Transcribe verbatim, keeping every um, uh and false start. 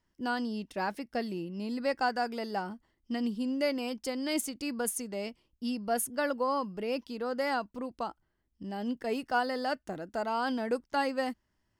ನಾನ್ ಈ ಟ್ರಾಫಿಕ್ಕಲ್ಲಿ ನಿಲ್ಬೇಕಾದಾಗ್ಲೆಲ್ಲ ನನ್ ಹಿಂದೆನೇ ಚೆನ್ನೈ ಸಿಟಿ ಬಸ್ ಇದೆ. ಈ ಬಸ್‌ಗಳ್ಗೋ ಬ್ರೇಕ್ ಇರೋದೇ ಅಪ್ರೂಪ. ನನ್ ಕೈ ಕಾಲೆಲ್ಲ ತರತರ ನಡುಗ್ತಾ ಇವೆ.